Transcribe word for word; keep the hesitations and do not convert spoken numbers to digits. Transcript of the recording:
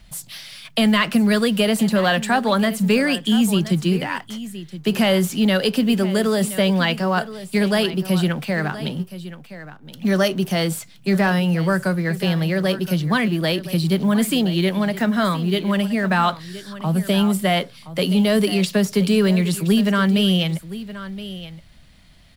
And that can really get us into a lot of trouble. And that's very easy to do that because, you know, it could be the littlest thing like, oh, you're late because you don't care about me. You're late because you're valuing your work over your family. You're late because you wanted to be late because you didn't want to see me. You didn't want to come home. You didn't want to hear about all the things that, that you know that you're supposed to do, and you're just leaving on me. And